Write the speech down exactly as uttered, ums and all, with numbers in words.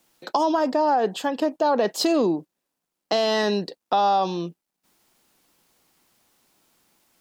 oh my God, Trent kicked out at two. And um,